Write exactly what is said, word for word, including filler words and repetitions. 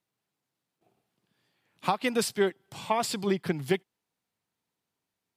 How can the Spirit possibly convict